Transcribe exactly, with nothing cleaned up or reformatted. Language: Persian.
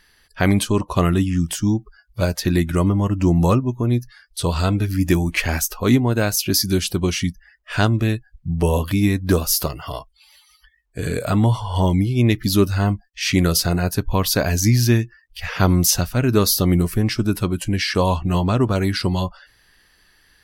همینطور کانال یوتیوب و تلگرام ما رو دنبال بکنید تا هم به ویدیوکست های ما دسترسی داشته باشید، هم به باقی داستان ها. اما حامی این اپیزود هم شینا صنعت پارس عزیزه که همسفر داستامینوفن شده تا بتونه شاهنامه رو برای شما